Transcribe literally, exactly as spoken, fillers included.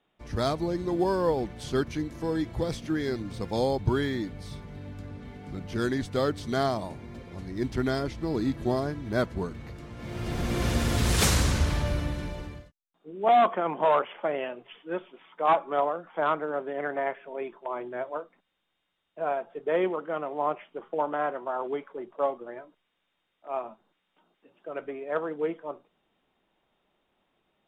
Traveling the world, searching for equestrians of all breeds. The journey starts now on the International Equine Network. Welcome, horse fans. This is Scott Miller, founder of the International Equine Network. Uh, today we're going to launch the format of our weekly program. Uh, it's going to be every week on